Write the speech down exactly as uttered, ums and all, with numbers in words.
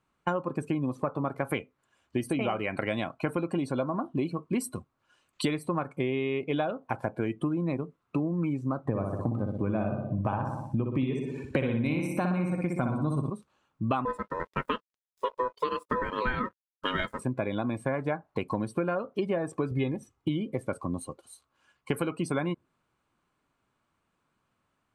porque es que vinimos fue a tomar café. Listo, y sí. Lo habrían regañado. ¿Qué fue lo que le hizo la mamá? Le dijo, listo, ¿quieres tomar eh, helado? Acá te doy tu dinero, tú misma te vas a comprar tu helado, vas, lo pides, pero en esta mesa que estamos nosotros, vamos a tomar café. Te vas a sentar en la mesa de allá, te comes tu helado y ya después vienes y estás con nosotros. ¿Qué fue lo que hizo la niña?